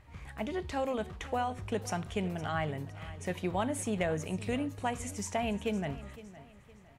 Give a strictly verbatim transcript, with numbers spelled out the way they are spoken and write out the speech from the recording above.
I did a total of twelve clips on Kinmen Island, so if you want to see those, including places to stay in Kinmen,